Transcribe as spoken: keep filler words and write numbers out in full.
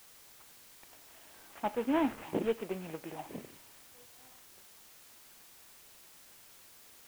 А ты знаешь, я тебя не люблю.